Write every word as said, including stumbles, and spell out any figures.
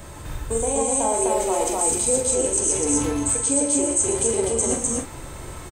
They are security, security, security, security, security.